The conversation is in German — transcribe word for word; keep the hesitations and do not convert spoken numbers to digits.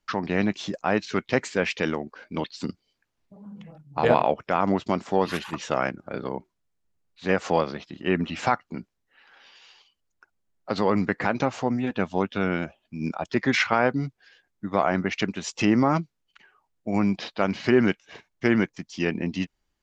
schon gerne K I zur Texterstellung nutzen. Aber ja. auch da muss man vorsichtig sein, also sehr vorsichtig, eben die Fakten. Also ein Bekannter von mir, der wollte einen Artikel schreiben über ein bestimmtes Thema und dann Filme, Filme zitieren in diesem